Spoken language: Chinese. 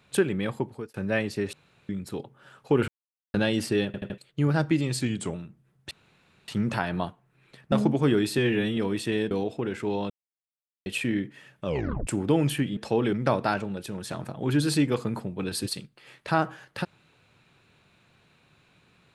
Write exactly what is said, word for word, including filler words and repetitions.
这里面会不会存在一些运作，或者说存在一些，因为它毕竟是一种平台嘛，那会不会有一些人有一些流，或者说去呃主动去以头领导大众的这种想法？我觉得这是一个很恐怖的事情。他他